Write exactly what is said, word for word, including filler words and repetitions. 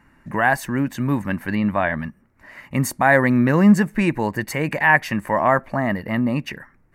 grassroots movement for the environment, inspiring millions of people to take action for our planet and nature.